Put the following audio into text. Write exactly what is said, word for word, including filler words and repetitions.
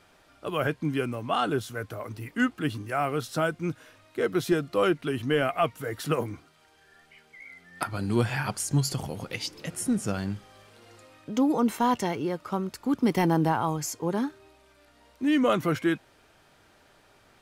Aber hätten wir normales Wetter und die üblichen Jahreszeiten, gäbe es hier deutlich mehr Abwechslung. Aber nur Herbst muss doch auch echt ätzend sein. Du und Vater, ihr kommt gut miteinander aus, oder? Niemand versteht